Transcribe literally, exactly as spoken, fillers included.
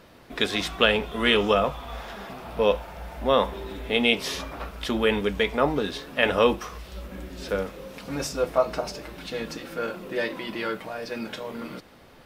because he's playing real well, but well, he needs to win with big numbers and hope. So, and this is a fantastic opportunity for the eight B D O players in the tournament.